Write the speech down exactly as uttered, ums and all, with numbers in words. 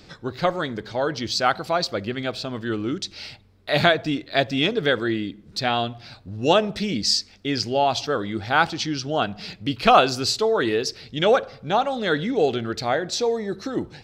recovering the cards you've sacrificed by giving up some of your loot. At the, at the end of every town, one piece is lost forever. You have to choose one, because the story is, you know what? Not only are you old and retired, so are your crew.